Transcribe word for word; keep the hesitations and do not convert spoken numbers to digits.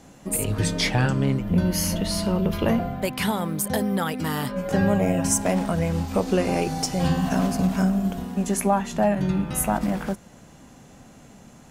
He was charming. He was just so lovely. Becomes a nightmare. The money I spent on him, probably eighteen thousand pounds. He just lashed out and slapped me across